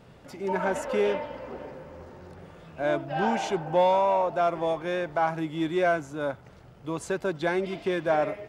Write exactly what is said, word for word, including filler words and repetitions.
این هست که بوش با در واقع بهره‌گیری از دو سه تا جنگی که در